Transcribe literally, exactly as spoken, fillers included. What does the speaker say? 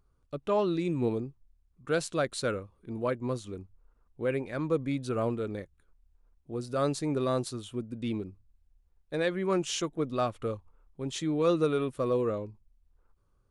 A tall, lean woman, dressed like Sarah in white muslin, wearing amber beads around her neck, was dancing the lances with the demon, and everyone shook with laughter when she whirled the little fellow around.